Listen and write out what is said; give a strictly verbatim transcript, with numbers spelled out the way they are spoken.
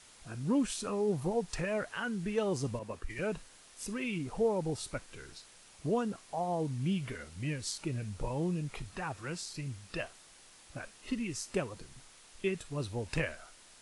and Rousseau, Voltaire, and Beelzebub appeared, three horrible spectres. One all meagre, mere skin and bone, and cadaverous, seemed death. That hideous skeleton, it was Voltaire.